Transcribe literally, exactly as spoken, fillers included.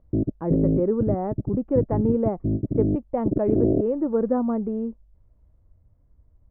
அடுத்த தெருவுல குடிக்கிற தண்ணியில செப்டிக் டேங்க் கழிவு சேர்ந்து வருதாமாண்டி.